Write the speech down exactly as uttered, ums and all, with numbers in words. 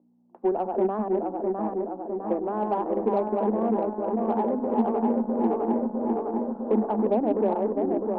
Wohl auch der Mann, der Mann war ein vielleicht Banane, vor allem und auch wenn er der